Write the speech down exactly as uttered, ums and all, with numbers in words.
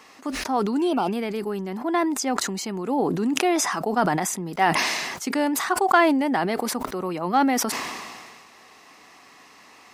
부터 눈이 많이 내리고 있는 호남 지역 중심으로 눈길 사고가 많았습니다. 지금 사고가 있는 남해고속도로 영암에서